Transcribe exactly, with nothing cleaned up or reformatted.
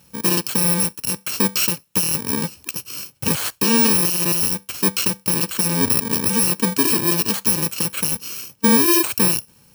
Vi kommer att fortsätta testa och fortsätta liksom höra på dig istället för att säga nu ska